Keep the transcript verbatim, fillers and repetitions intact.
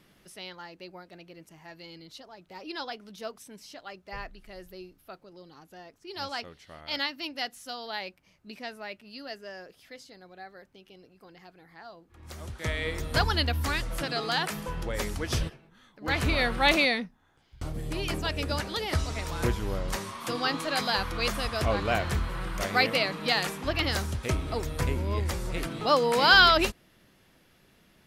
saying like they weren't gonna get into heaven and shit like that. You know, like the jokes and shit like that because they fuck with Lil Nas X. You know, that's like, so and I think that's so like because like you as a Christian or whatever thinking that you're going to heaven or hell. Okay. That one in the front to the left. Wait, which? which right one? here, right here. He is fucking going. Look at him. Okay, wow. Which one? The one to the left. Wait till it goes. Oh, back left. Right, right there. Yes. Look at him. Hey. Oh. Hey. Hey. Whoa. Whoa. Hey. He